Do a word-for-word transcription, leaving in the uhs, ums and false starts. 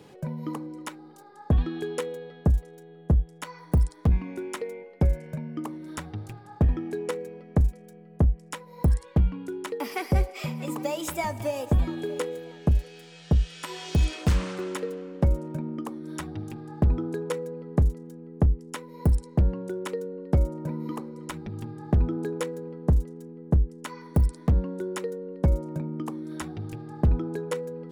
It's based up big.